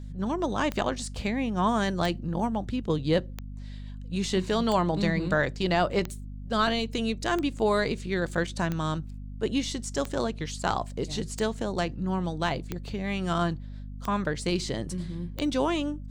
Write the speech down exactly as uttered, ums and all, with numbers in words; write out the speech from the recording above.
normal life. Y'all are just carrying on like normal people. Yep. You should feel normal during mm-hmm. birth. You know, it's not anything you've done before if you're a first time mom, but you should still feel like yourself. It yeah. should still feel like normal life. You're carrying on conversations, mm-hmm. enjoying